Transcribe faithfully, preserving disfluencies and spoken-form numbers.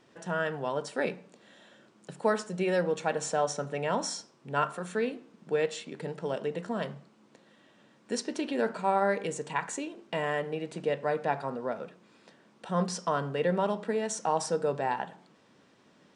time while it's free. Of course, the dealer will try to sell something else, not for free, which you can politely decline. This particular car is a taxi and needed to get right back on the road. Pumps on later model Prius also go bad.